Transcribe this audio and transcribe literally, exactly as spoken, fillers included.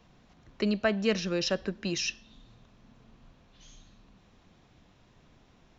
ты не поддерживаешь а тупишь